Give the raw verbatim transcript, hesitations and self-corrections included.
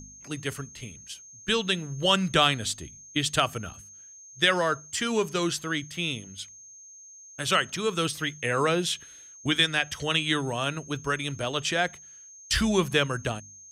different teams. Building one dynasty is tough enough. There are two of those three teams, sorry, two of those three eras within that twenty-year run with Brady and Belichick. Two of them are done.